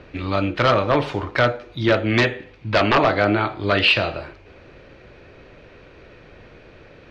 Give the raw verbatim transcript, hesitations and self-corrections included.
l'entrada del forcat i admet de mala gana l'aixada.